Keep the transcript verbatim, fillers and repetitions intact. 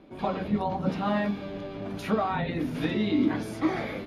Fun of you all the time. Try these.